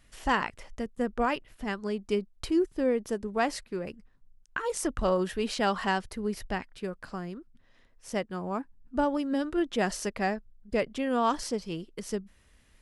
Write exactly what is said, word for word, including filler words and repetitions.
fact that the Bright family did two-thirds of the rescuing, I suppose we shall have to respect your claim, said Noah. But remember, Jessica, that generosity is a